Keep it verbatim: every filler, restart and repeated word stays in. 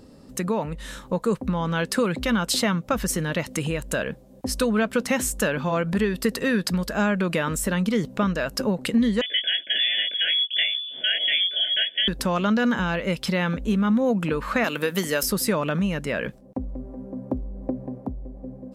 igång och uppmanar turkarna att kämpa för sina rättigheter. Stora protester har brutit ut mot Erdogan sedan gripandet och nya uttalanden är Ekrem İmamoğlu själv via sociala medier.